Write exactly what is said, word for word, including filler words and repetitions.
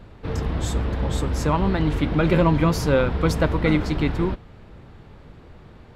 On saute, on saute. C'est vraiment magnifique, malgré l'ambiance euh, post-apocalyptique et tout.